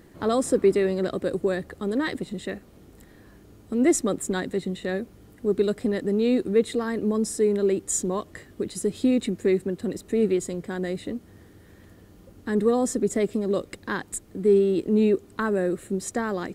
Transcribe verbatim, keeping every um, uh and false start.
I'll also be doing a little bit of work on the night vision show. On this month's night vision show, we'll be looking at the new Ridgeline Monsoon Elite Smock, which is a huge improvement on its previous incarnation. And we'll also be taking a look at the new Arrow from Starlight.